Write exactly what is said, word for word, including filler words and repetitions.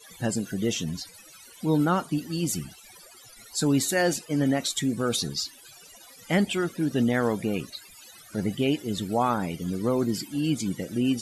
peasant traditions, will not be easy. So he says in the next two verses, "Enter through the narrow gate, for the gate is wide and the road is easy that leads